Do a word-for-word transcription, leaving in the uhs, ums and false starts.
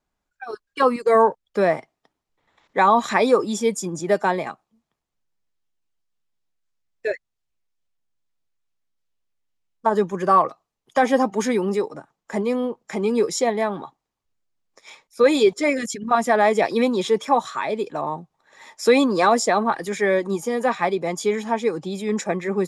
还有钓鱼钩儿，对，然后还有一些紧急的干粮。对，那就不知道了。但是它不是永久的，肯定肯定有限量嘛。所以这个情况下来讲，因为你是跳海里了哦，所以你要想法就是你现在在海里边，其实它是有敌军船只会